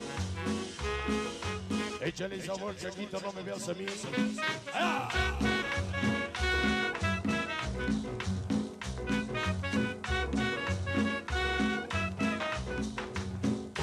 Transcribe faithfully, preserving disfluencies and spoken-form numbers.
Échale sabor, Chaquito, no me veas a mí. ¡Ah!